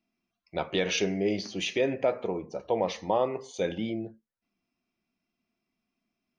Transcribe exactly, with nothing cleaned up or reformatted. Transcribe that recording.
Na pierwszym miejscu Święta Trójca, Tomasz Mann, Céline.